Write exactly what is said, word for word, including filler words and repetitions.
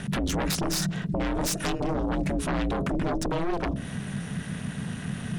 becomes restless, nervous, and ill when confined or compelled to be idle.